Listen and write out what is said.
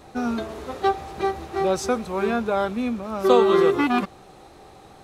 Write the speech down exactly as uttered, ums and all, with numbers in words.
Da sunt voia de anima. Sau văzut.